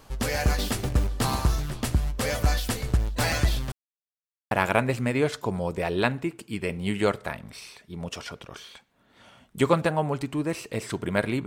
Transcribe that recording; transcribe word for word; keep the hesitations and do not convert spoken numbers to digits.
Para grandes medios como The Atlantic y The New York Times, y muchos otros. Yo contengo multitudes es su primer libro,